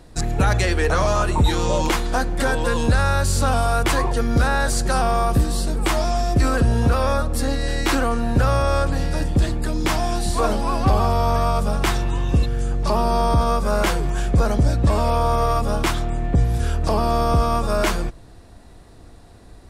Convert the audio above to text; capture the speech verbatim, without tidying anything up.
I gave it all to you. I got the Nassau, take your mask off. You ain't naughty, you don't know me. But I'm over, over, but I'm over, over.